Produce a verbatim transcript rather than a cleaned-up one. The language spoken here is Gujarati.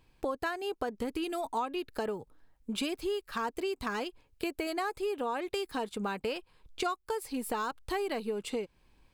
પોતાની પદ્ધતિનું ઑડિટ કરો જેથી ખાતરી થાય કે તેનાથી રોયલ્ટી ખર્ચ માટે ચોક્કસ હિસાબ થઈ રહ્યો છે.